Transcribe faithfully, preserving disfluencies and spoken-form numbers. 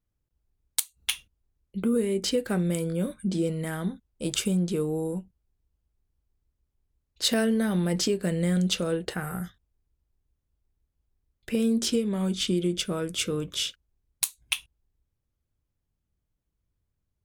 Dwe tye ka menyo dye nam icwiny dye wor. Cal nam matye ka nen col tar. Piny tye ma ocido col cuc.